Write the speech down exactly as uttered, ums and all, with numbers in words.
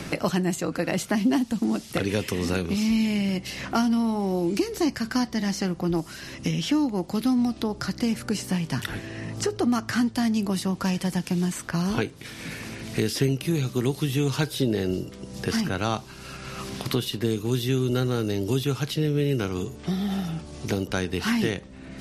お話をお伺いしたいなと思って。ありがとうございます。えー、あの現在関わってらっしゃるこの、えー、兵庫子どもと家庭福祉財団、はい、ちょっとまあ簡単にご紹介いただけますか。はい、えー、せんきゅうひゃくろくじゅうはちねんですから、はい、今年でごじゅうななねんごじゅうはちねんめになる団体でして、はい、